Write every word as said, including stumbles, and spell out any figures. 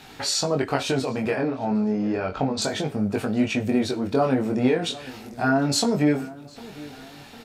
Some of the questions I've been getting on the uh, comment section from different YouTube videos that we've done over the years, and some of you have